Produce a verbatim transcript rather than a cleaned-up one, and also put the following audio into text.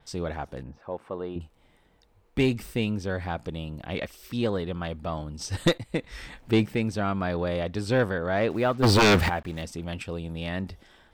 see what happens. Hopefully, big things are happening. I, I feel it in my bones. Big things are on my way. I deserve it, right? We all deserve happiness eventually in the end.